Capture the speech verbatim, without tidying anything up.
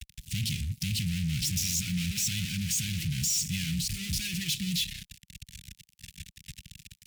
Thank you. Thank you very much. This is, I'm excited, I'm excited for this. Yeah, I'm so excited for your speech.